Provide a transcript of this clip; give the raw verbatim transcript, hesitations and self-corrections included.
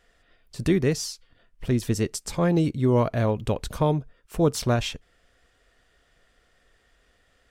To do this, please visit tinyurl.com forward slash